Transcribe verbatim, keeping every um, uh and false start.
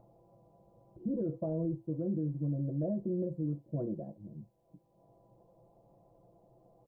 Peter finally surrenders when an American missile is pointed at him.